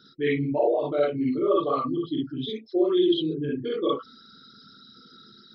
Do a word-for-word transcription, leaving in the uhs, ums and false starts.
wegen Bauarbeiten im Hörsaal muss die Physikvorlesung in den Bürger